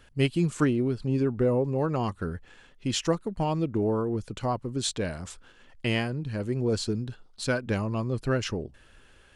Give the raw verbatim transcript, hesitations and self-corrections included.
Making free with neither bell nor knocker, he struck upon the door with the top of his staff, and, having listened, sat down on the threshold.